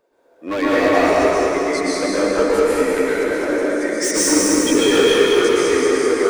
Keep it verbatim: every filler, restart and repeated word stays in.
No i